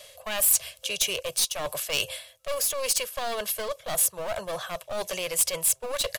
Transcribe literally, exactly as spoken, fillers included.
Quest due to its geography. Those stories to follow and fill, plus more, and we'll have all the latest in sport